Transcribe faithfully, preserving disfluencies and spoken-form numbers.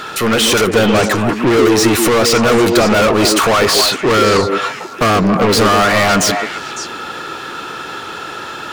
This one, it should have been like real easy for us. I know we've done that at least twice where um, it was in our hands.